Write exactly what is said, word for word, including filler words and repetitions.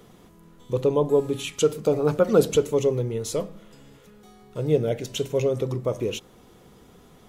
Bo to mogło być, to na pewno jest przetworzone mięso, a nie, no jak jest przetworzone, to grupa pierwsza.